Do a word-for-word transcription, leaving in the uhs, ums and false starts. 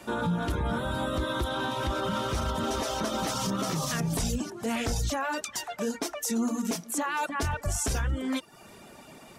I take that job, look to the top, the sun.